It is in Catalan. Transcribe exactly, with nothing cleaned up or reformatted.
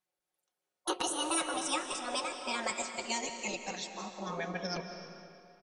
El president de la comissió es nomena per al mateix període que li correspon com a membre del grup.